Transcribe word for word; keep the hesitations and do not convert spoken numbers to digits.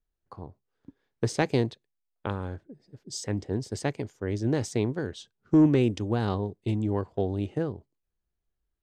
Call. The second uh, sentence, the second phrase in that same verse, who may dwell in your holy hill.